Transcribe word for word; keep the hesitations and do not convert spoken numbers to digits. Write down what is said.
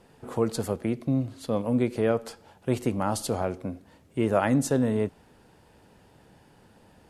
Alkohol zu verbieten, sondern umgekehrt richtig Maß zu halten. Jeder Einzelne,